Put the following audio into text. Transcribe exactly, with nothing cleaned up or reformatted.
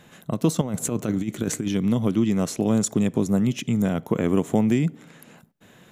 A to som len chcel tak vykresliť, že mnoho ľudí na Slovensku nepozná nič iné ako eurofondy